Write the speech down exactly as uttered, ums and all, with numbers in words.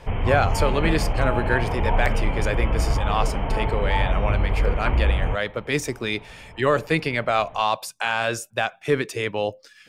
Yeah, so let me just kind of regurgitate that back to you because I think this is an awesome takeaway and I want to make sure that I'm getting it right. But basically, you're thinking about ops as that pivot table